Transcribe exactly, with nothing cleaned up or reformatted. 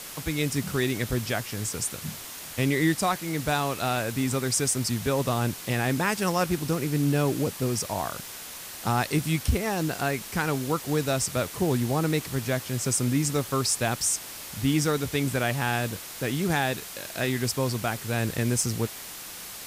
jumping into creating a projection system. And you're, you're talking about uh, these other systems you build on, and I imagine a lot of people don't even know what those are. Uh, if you can, uh, kind of work with us about, cool, you want to make a projection system. These are the first steps. These are the things that I had, that you had at your disposal back then, and this is what